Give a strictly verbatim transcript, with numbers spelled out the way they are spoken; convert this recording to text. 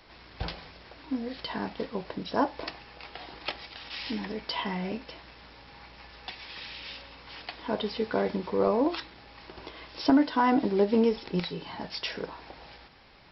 Another tab that opens up. Another tag. How does your garden grow? Summertime and living is easy. That's true.